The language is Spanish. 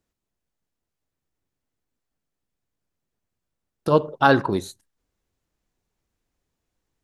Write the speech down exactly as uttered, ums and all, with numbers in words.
Todd Alquist.